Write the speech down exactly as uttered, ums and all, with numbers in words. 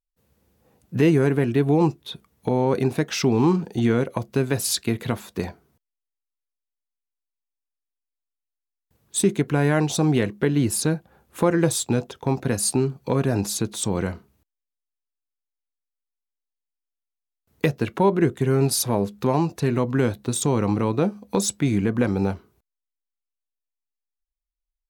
Det gjør veldig vondt, og infeksjonen gjør at det væsker kraftig. Sykepleieren som hjelper Lise får løsnet kompressen og renset såret. Etterpå bruker hun saltvann til å bløte sårområdet og spyle blemmene.